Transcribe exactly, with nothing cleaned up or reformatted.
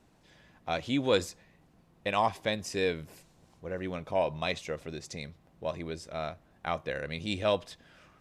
Uh, he was an offensive, whatever you want to call it, maestro for this team while he was uh, out there. I mean, he helped